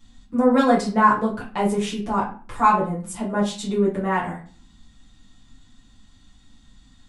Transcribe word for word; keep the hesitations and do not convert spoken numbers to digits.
Marilla did not look as if she thought Providence had much to do with the matter.